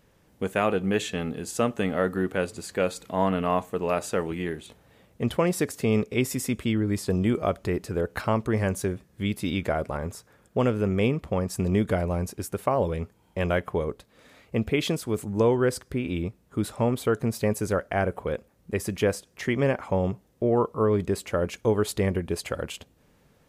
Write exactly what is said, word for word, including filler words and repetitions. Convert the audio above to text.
without admission is something our group has discussed on and off for the last several years. In twenty sixteen, A C C P released a new update to their comprehensive V T E guidelines. One of the main points in the new guidelines is the following, and I quote, "In patients with low-risk P E whose home circumstances are adequate, they suggest treatment at home or early discharge over standard discharged."